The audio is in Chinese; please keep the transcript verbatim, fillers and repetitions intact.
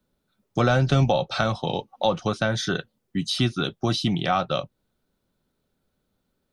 勃兰登堡藩侯奥托三世与妻子波希米亚的